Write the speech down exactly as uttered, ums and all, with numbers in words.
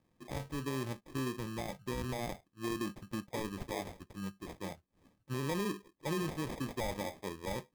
after they have proven that they're not worthy to be part of the status of the community system. I mean, let me, let me just list these guys out for you, right?